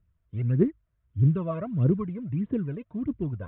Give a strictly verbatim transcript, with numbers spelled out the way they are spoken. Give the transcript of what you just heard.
என்னது, இந்த வாரம் மறுபடியும் டீசல் விலை கூட போகுதா?